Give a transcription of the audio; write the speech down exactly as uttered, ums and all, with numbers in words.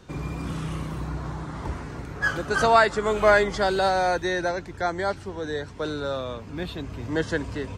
نو ته څه وایې چې موږ به انشاءالله دې دغه کې کامیاب شو په دې خپل میشن کې میشن کې